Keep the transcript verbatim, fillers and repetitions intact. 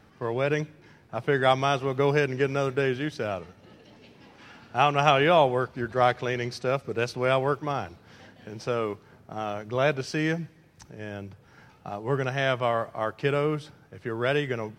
for a wedding. I figure I might as well go ahead and get another day's use out of it. I don't know how y'all work your dry cleaning stuff, but that's the way I work mine. And so uh, glad to see you. And uh, we're going to have our, our kiddos. If you're ready, going to